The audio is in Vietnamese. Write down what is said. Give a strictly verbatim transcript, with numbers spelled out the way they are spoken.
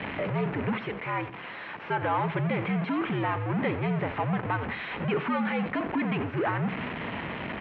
ngay từ lúc triển khai. Do đó, vấn đề then chốt là muốn đẩy nhanh giải phóng mặt bằng, địa phương hay cấp quyết định dự án